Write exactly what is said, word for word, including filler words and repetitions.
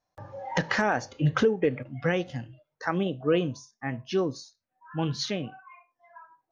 The cast included Brighton, Tammy Grimes and Jules Munshin.